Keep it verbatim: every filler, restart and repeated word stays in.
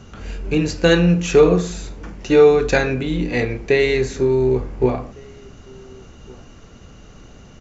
Winston Choos Thio Chan Bee and Tay Seow Huah